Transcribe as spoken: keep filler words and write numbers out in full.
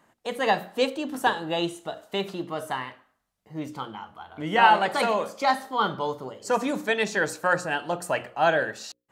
It's like a fifty percent race, but fifty percent who's turned out better. Yeah, so like, it's like so, it's stressful in both ways. So if you finish yours first and it looks like utter shit,